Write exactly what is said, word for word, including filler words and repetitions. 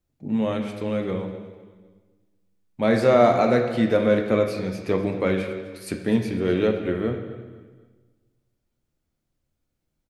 Não acho tão legal. Mas a, a daqui, da América Latina, você tem algum país que você pensa em viajar pra ver?